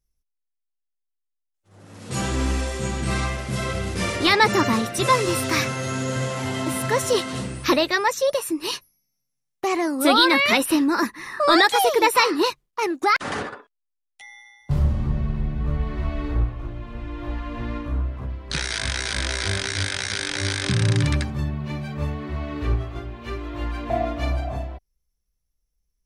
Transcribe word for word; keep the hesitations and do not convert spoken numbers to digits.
ヤマトが一番ですか。少し晴れがましいですね。次の回戦もお任せくださいね。